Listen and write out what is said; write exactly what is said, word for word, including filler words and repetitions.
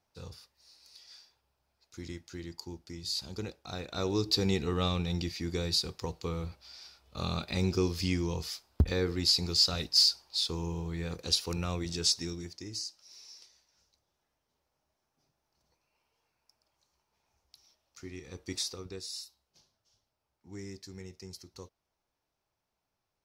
itself. Pretty pretty cool piece. I'm gonna I, I will turn it around and give you guys a proper uh, angle view of every single sides. So yeah, as for now we just deal with this. Pretty epic stuff. There's way too many things to talk